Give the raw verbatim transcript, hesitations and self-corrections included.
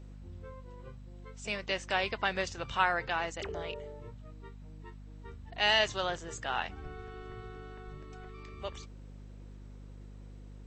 Same with this guy. You can find most of the pirate guys at night. As well as this guy. Whoops.